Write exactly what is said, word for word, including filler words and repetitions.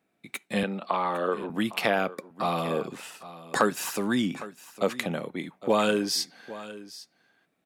in our recap of part three of Kenobi was